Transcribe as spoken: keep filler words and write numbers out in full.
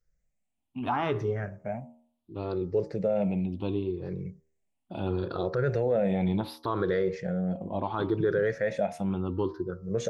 عادي يعني، فاهم. لا، البولت ده بالنسبة لي يعني آه، أعتقد هو يعني نفس طعم العيش. يعني أنا أروح أجيب لي رغيف عيش أحسن من البولت ده، ملوش